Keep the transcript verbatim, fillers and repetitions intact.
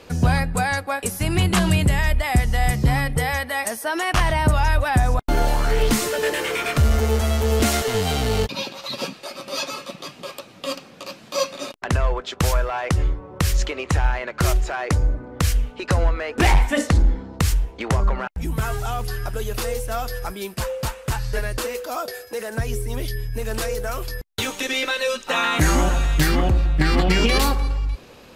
Work, work, work. You see me do me dirt, dirt, dirt, dirt, dirt, dirt. That's all me better work, work, work. I know what your boy like. Skinny tie and a cuff tight. He gon' make breakfast. You walk around. You mouth off, I blow your face off. I mean, then I take off. Nigga, now you see me. Nigga, now you don't. You could be my new thing.